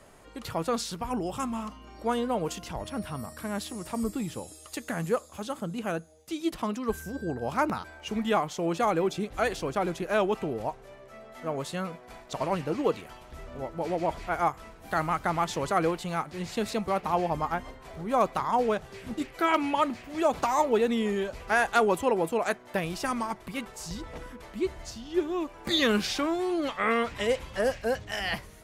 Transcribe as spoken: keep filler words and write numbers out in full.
要挑战十八罗汉吗？关爷让我去挑战他们，看看是不是他们的对手。这感觉好像很厉害的。第一堂就是伏虎罗汉呐、啊，兄弟啊，手下留情，哎，手下留情，哎，我躲，让我先找到你的弱点。我我我我，哎啊，干嘛干嘛？手下留情啊！你先先不要打我好吗？哎，不要打我呀！你干嘛？你不要打我呀你！哎哎，我错了我错了！哎，等一下嘛，别急，别急啊！变身啊！哎哎哎哎！